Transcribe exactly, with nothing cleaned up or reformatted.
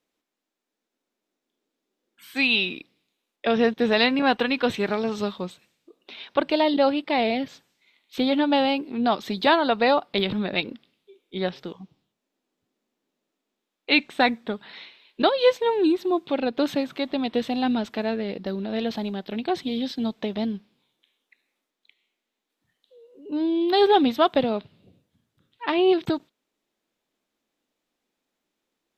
Sí. O sea, te sale animatrónico, cierra los ojos. Porque la lógica es, si ellos no me ven, no, si yo no los veo, ellos no me ven. Y ya estuvo. Exacto. No, y es lo mismo, por ratos es que te metes en la máscara de, de uno de los animatrónicos y ellos no te ven. Mm, es lo mismo, pero... Ay, tú